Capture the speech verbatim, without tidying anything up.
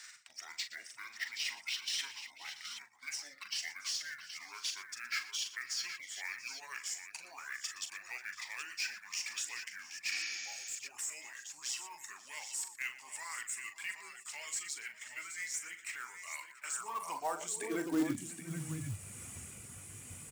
provides both management services centered around you. We focus on exceeding your expectations and simplifying your life. Corient has been helping high achievers just like you enjoy the wealth more fully, preserve their wealth, and provide for the people, causes, and communities they care about. As one of the largest integrated